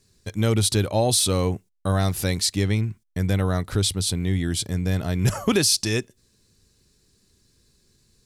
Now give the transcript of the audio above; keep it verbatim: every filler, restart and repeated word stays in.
noticed it also around Thanksgiving and then around Christmas and New Year's. And then I noticed it